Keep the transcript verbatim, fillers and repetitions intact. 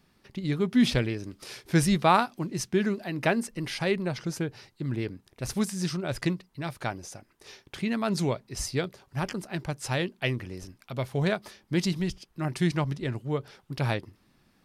die ihre Bücher lesen. Für sie war und ist Bildung ein ganz entscheidender Schlüssel im Leben. Das wusste sie schon als Kind in Afghanistan. Trine Mansour ist hier und hat uns ein paar Zeilen eingelesen. Aber vorher möchte ich mich natürlich noch mit ihr in Ruhe unterhalten.